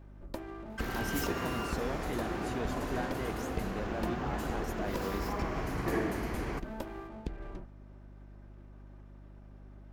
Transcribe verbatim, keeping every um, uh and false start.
Así se comenzó el ambicioso plan de extender la línea hasta el oeste.